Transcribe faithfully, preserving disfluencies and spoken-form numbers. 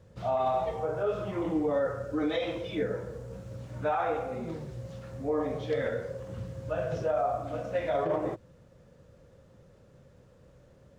Uh, for those of you who are remain here, valiantly warming chairs, let's uh, let's take our own.